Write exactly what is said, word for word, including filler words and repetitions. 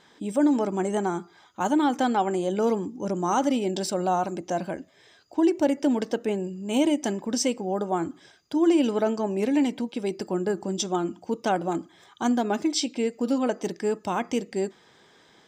இவனும் ஒரு மனிதனா? அதனால்தான் அவனை எல்லோரும் ஒரு மாதிரி என்று சொல்ல ஆரம்பித்தார்கள். குழி பறித்து முடித்த பின் நேரே தன் குடிசைக்கு ஓடுவான். தூளியில் உறங்கும் இருளனை தூக்கி வைத்து கொண்டு கொஞ்சுவான், கூத்தாடுவான். அந்த மகிழ்ச்சிக்கு, குதூகலத்திற்கு, பாட்டிற்கு